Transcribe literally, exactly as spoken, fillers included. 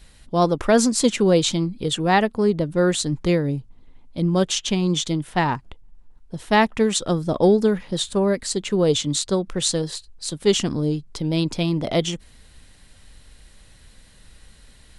While the present situation is radically diverse in theory and much changed in fact, the factors of the older historic situation still persist sufficiently to maintain the education